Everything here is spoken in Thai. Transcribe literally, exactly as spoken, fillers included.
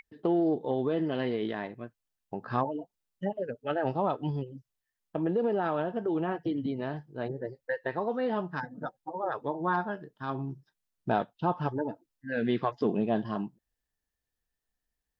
ตู้โอเว่นอะไรใหญ่ๆมาของเขาแล้วใช่แบบอะไรของเขาแบบอือหือทำเป็นเรื่องเป็นราวแล้วก็ดูน่ากินดีนะอะไรเงี้ยแต่แต่แต่เขาก็ไม่ได้ทำขายแบบเขาก็แบบว่างๆก็ทำแบบชอบทำแล้วแบบเออมีความสุขในการทำ